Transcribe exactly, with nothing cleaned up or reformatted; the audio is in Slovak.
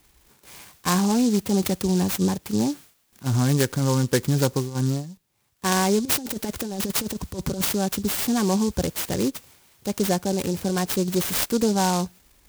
Ahoj, vítame ťa tu u nás v Martine. Ahoj, ďakujem veľmi pekne za pozvanie. A ja by som ťa takto na začiatok poprosila, či by si sa nám mohol predstaviť také základné informácie, kde si študoval,